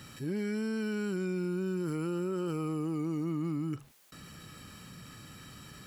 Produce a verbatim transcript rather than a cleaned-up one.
Ooh.